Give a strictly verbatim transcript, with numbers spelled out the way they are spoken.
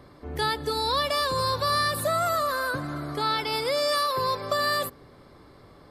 காத்தோட